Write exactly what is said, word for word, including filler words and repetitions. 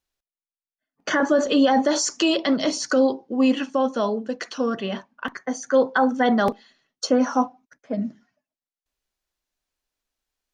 Cafodd ei addysgu yn Ysgol Wirfoddol Fictoria ac Ysgol Elfennol Trehopyn.